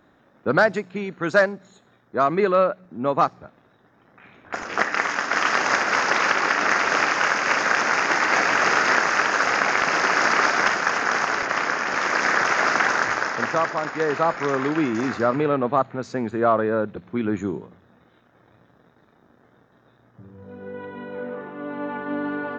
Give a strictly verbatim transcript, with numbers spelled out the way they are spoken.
The Magic Key presents Jarmila Novotna. From Charpentier's opera Louise, Jarmila Novotna sings the aria Depuis le jour.